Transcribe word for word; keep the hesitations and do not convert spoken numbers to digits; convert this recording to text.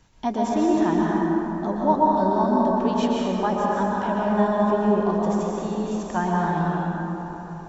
At the same time, a walk along the bridge provides an unparalleled view of the city's skyline.